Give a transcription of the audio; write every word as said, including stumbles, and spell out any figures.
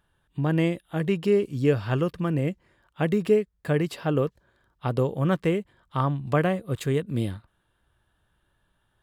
ᱢᱟᱱᱮ ᱟᱹᱰᱤᱜᱮ ᱤᱭᱟᱹ ᱦᱟᱞᱚᱛ ᱢᱟᱱᱮ ᱟᱹᱰᱤᱜᱮ ᱠᱟᱲᱤᱪ ᱦᱟᱞᱚᱛ᱾ ᱟᱫᱚ ᱚᱱᱟᱛᱮ ᱟᱢ ᱵᱟᱰᱟᱭ ᱚᱪᱚᱭᱮᱫ ᱢᱮᱭᱟ᱾